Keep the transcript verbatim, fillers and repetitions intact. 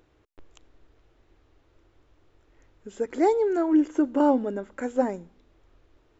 заглянем на улицу баумана в казань